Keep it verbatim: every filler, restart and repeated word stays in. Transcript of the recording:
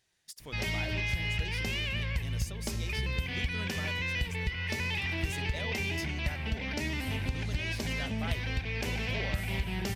For the Bible Translation Movement in association with Lutheran Bible Translators. Visit L B T dot org and Illuminations dot Bible for more.